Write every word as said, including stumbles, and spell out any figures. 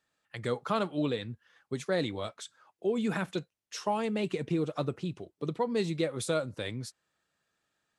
and go kind of all in, which rarely works, or you have to try and make it appeal to other people. But the problem is you get with certain things,